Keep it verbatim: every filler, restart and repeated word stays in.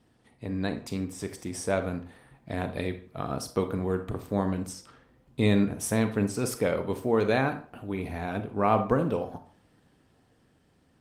in nineteen sixty-seven at a uh, spoken word performance in San Francisco. Before that, we had Rob Brindle